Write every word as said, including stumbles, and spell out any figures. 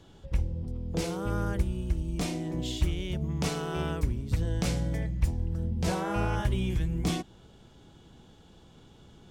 Not even shape my reason. Not even you.